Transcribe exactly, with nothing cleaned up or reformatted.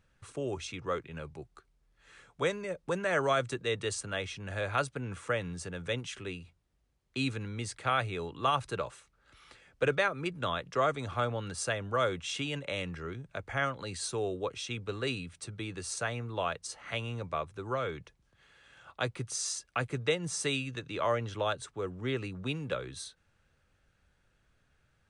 before she wrote in her book. When, when they arrived at their destination, her husband and friends, and eventually even Miz Cahill, laughed it off. But about midnight, driving home on the same road, she and Andrew apparently saw what she believed to be the same lights hanging above the road. I could, I could then see that the orange lights were really windows.